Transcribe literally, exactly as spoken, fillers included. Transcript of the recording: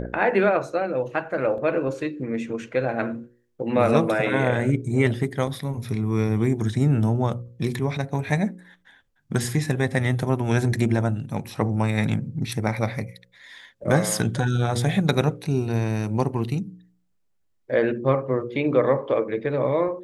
عادي بقى اصلا، لو حتى لو فرق بسيط مش مشكلة يا عم. هما بالظبط، لما ي... فانا هي هي الفكره اصلا في الواي بروتين ان هو ليك لوحدك اول حاجه. بس في سلبيه تانية، انت برضو لازم تجيب لبن او تشربه ميه، يعني مش هيبقى احلى حاجه. بس آه. انت صحيح انت جربت البار بروتين؟ البار بروتين جربته قبل كده اه.